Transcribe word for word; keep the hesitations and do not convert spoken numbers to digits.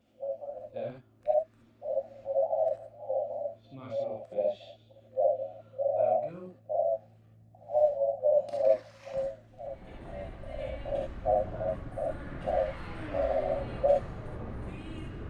Yeah. Nice little fish. There we go.